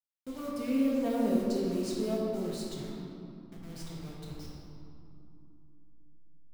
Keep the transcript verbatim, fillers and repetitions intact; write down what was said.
We will do you no hurt at least we are forced to.